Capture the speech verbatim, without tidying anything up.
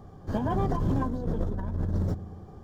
流れ橋が見えてきます。